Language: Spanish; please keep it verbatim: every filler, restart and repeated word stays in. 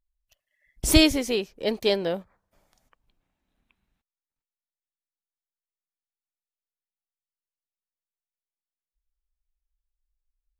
Sí, sí, sí, entiendo.